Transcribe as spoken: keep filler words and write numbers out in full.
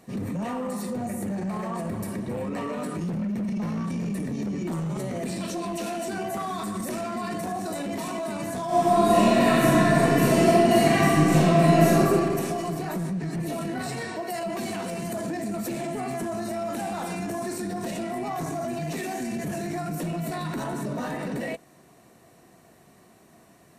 House was sad, gonna be